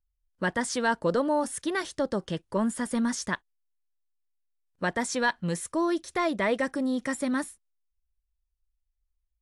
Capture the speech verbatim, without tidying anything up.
私は子供を好きな人と結婚させました。私は息子を行きたい大学に行かせます。